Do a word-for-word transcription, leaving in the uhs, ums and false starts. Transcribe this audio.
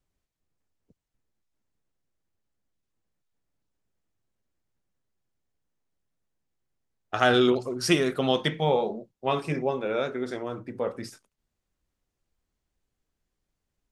Ajá, el- sí, como tipo One Hit Wonder, ¿verdad? Creo que se llama el tipo de artista.